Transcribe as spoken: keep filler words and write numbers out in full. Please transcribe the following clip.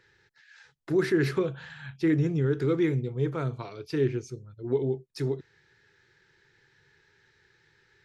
不是说这个你女儿得病你就没办法了，这是怎么的？我我就我